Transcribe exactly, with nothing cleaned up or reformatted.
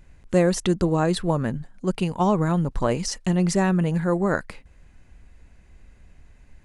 There stood the wise woman, looking all round the place and examining her work.